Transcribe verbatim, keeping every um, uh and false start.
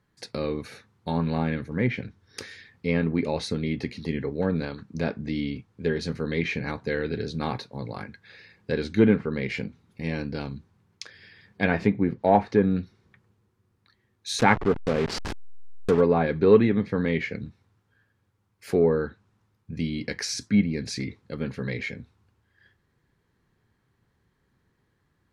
of online information. And we also need to continue to warn them that the there is information out there that is not online, that is good information. And um, and I think we've often sacrificed the reliability of information for the expediency of information.